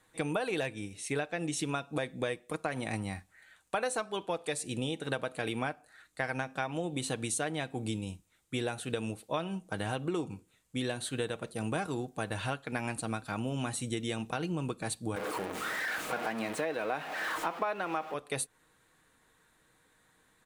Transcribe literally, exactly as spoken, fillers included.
Kembali lagi, silakan disimak baik-baik pertanyaannya. Pada sampul podcast ini terdapat kalimat, karena kamu bisa-bisanya aku gini. Bilang sudah move on, padahal belum. Bilang sudah dapat yang baru, padahal kenangan sama kamu masih jadi yang paling membekas buatku. Pertanyaan saya adalah, apa nama podcast